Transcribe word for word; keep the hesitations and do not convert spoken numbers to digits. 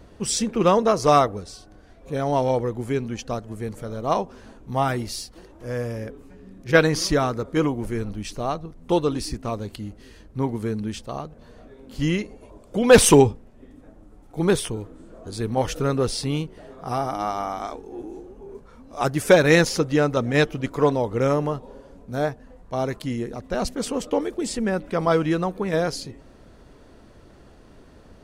O Cinturão das Águas, que é uma obra governo do Estado e governo federal, mas é, gerenciada pelo governo do Estado, toda licitada aqui no governo do Estado, que começou, começou, quer dizer, mostrando assim a, a diferença de andamento, de cronograma, né, para que até as pessoas tomem conhecimento, porque a maioria não conhece.